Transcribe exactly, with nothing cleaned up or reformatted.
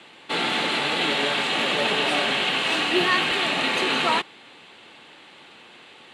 You have to, to cross